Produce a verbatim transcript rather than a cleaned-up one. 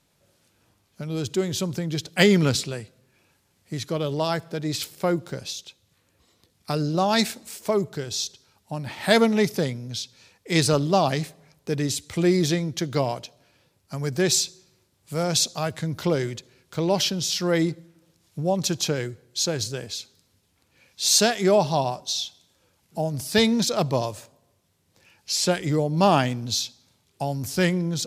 In other words, doing something just aimlessly. He's got a life that is focused. A life focused on heavenly things is a life that is pleasing to God. And with this verse I conclude. Colossians three, one to two says this. Set your hearts on things above. Set your minds on things